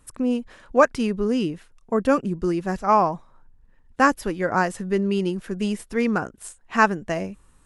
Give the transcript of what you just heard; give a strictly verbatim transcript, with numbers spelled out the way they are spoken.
Ask me, what do you believe, or don't you believe at all? That's what your eyes have been meaning for these three months, haven't they?